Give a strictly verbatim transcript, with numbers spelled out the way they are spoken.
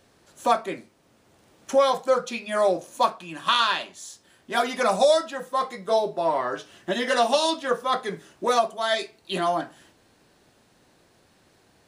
fucking twelve, thirteen year old fucking highs. You know, you're going to hoard your fucking gold bars, and you're going to hold your fucking wealth, white, you know, and